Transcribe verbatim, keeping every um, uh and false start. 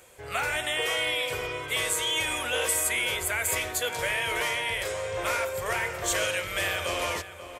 My name is Ulysses. I seek to bury my fractured memory.